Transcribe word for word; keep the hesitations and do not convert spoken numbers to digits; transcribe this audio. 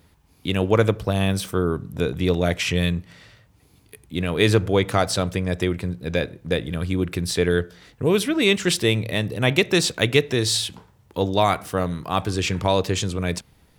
You know, what are the plans for the, the election? You know, is a boycott something that they would con- that that you know he would consider? And what was really interesting, and and I get this I get this a lot from opposition politicians when I. T-